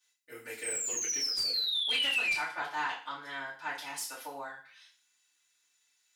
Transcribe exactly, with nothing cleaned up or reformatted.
it would make a little bit different center. We definitely talked about that on the podcast before.